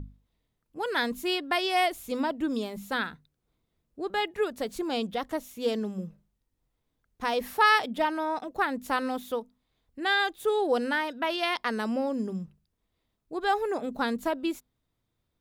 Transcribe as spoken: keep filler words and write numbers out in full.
Wonante bɛyɛ simadu miensa wo bedru tachimandwa kase no mu. Paifa dwa no nkwanta no so na tu wo nan bɛyɛ anamon num. Wo behunu nkwanta bi